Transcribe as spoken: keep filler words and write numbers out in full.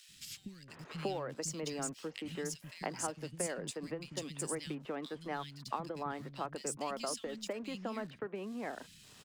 for the Committee on Procedures and House Affairs. And Vincent Ricci joins us now on the line to talk a bit more about this. Thank you so much for being here.